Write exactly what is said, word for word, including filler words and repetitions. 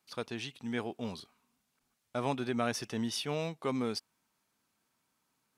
stratégique numéro onze. Avant de démarrer cette émission, comme